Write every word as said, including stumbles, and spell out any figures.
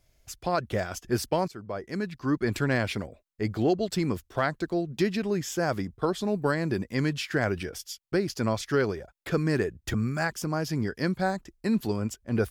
This podcast is sponsored by Image Group International, a global team of practical, digitally savvy personal brand and image strategists based in Australia, committed to maximizing your impact, influence, and authority